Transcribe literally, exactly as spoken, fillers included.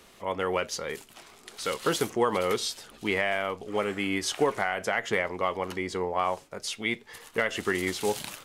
on their website. So first and foremost, we have one of these score pads. I actually haven't got one of these in a while. That's sweet. They're actually pretty useful.